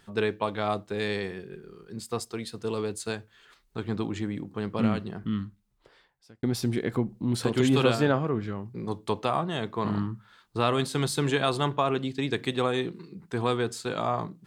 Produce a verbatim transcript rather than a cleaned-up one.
dry plakáty, Insta Stories a tyhle věci, tak mě to uživí úplně parádně. Hmm. Hmm. Tak myslím, že jako musel to jít hrozně nahoru, že jo? No totálně, jako no. Hmm. Zároveň si myslím, že já znám pár lidí, kteří taky dělají tyhle věci a